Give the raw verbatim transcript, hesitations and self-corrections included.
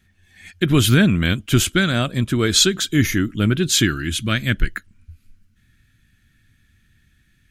It was then meant to spin out into a six-issue limited series by Epic.